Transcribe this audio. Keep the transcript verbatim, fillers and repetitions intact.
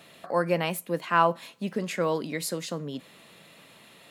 organized with how you control your social media.